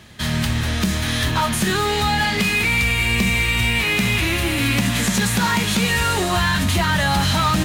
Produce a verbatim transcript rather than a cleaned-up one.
I'll do what I need, 'cause just like you, I've got a hunger.